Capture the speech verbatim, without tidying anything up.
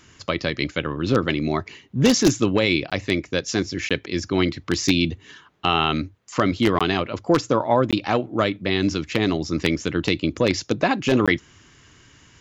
by typing Federal Reserve anymore. This is the way I think that censorship is going to proceed um, from here on out. Of course, there are the outright bans of channels and things that are taking place, but that generates